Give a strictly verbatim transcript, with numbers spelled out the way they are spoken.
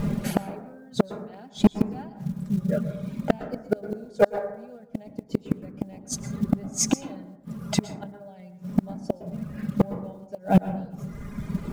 fibers or mesh. You see that? Yep. That is the loose or alveolar connective tissue that connects the skin to underlying muscle or bones that are underneath.